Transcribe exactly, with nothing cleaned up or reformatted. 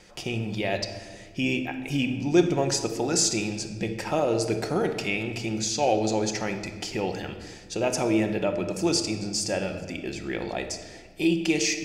king yet. He, he lived amongst the Philistines because the current king, King Saul, was always trying to kill him. So that's how he ended up with the Philistines instead of the Israelites. Achish